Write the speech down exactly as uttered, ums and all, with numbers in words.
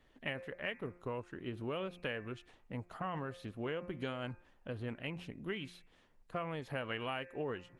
After agriculture is well established and commerce is well begun, as in ancient Greece, colonies have a like origin.